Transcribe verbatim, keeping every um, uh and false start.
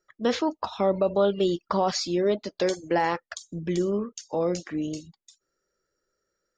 Methylcarbamol may cause urine to turn black, blue, or green.